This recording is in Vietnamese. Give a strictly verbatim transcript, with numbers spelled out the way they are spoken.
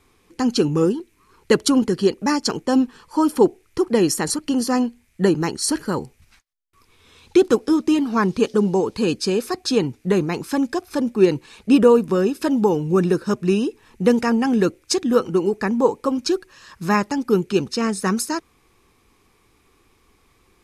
tăng trưởng mới, tập trung thực hiện ba trọng tâm khôi phục, thúc đẩy sản xuất kinh doanh, đẩy mạnh xuất khẩu. Tiếp tục ưu tiên hoàn thiện đồng bộ thể chế phát triển, đẩy mạnh phân cấp phân quyền, đi đôi với phân bổ nguồn lực hợp lý, nâng cao năng lực, chất lượng đội ngũ cán bộ công chức và tăng cường kiểm tra giám sát.